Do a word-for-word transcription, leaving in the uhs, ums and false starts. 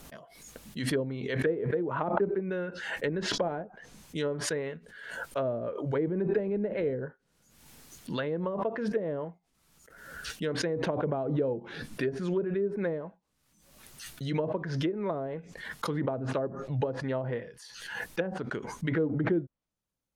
You feel me? If they if they hopped up in the in the spot, you know what I'm saying, uh, waving the thing in the air, laying motherfuckers down, you know what I'm saying, talk about, yo, this is what it is now. You motherfuckers get in line because we about to start busting y'all heads. That's a coup. Because because